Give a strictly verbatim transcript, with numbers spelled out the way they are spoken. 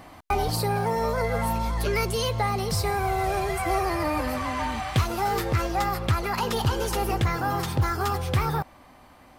Les choses, tu me dis pas les choses. Allô, allô, allô, et bien, et je te dis paro, paro, paro.